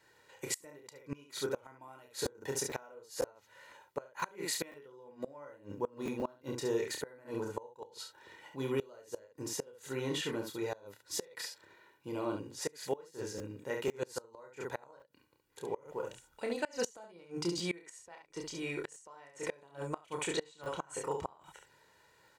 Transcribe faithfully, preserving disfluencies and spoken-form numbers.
extended techniques with the harmonics or the pizzicato stuff. But how do you expand it a little more? And when we went into experimenting with vocals, we realized that instead of three instruments, we have six, you know, and six voices, and that gave us a larger palette to work with. When you guys were studying, did you expect, did you aspire to go down a much more traditional classical path?